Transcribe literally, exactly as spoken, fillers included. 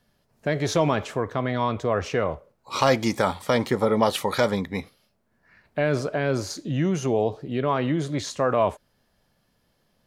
Thank you so much for coming on to our show. Hi, Gita. Thank you very much for having me. As, as usual, you know, I usually start off